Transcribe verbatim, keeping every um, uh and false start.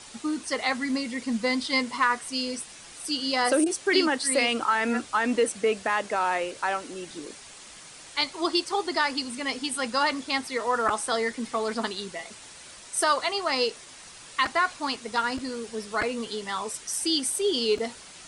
booths at every major convention, PAX East, C E S. So he's pretty E three. Much saying, I'm I'm this big bad guy, I don't need you. And, well, he told the guy he was gonna, he's like, go ahead and cancel your order, I'll sell your controllers on eBay. So anyway, at that point, the guy who was writing the emails C C'd